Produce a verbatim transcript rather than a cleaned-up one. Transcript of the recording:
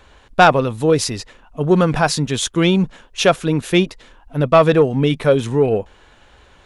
Babble of voices, a woman passenger's scream, shuffling feet, and above it all Miko's roar.